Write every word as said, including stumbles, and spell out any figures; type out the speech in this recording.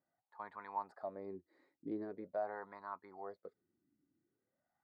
twenty twenty-one's coming. May not be better, may not be worse, but